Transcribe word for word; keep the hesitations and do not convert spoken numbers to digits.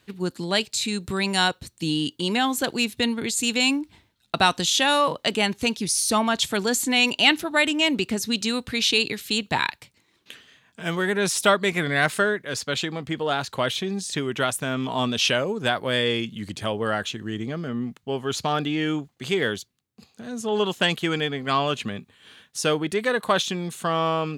would like to bring up the emails that we've been receiving about the show. Again, thank you so much for listening and for writing in, because we do appreciate your feedback. And we're going to start making an effort, especially when people ask questions, to address them on the show. That way you can tell we're actually reading them, and we'll respond to you here as a little thank you and an acknowledgement. So we did get a question from